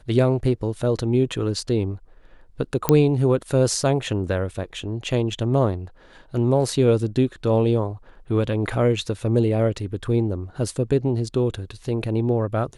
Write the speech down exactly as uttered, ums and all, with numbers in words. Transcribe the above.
The young people felt a mutual esteem, but the queen who at first sanctioned their affection changed her mind, and Monsieur the Duc d'Orléans, who had encouraged the familiarity between them, has forbidden his daughter to think any more about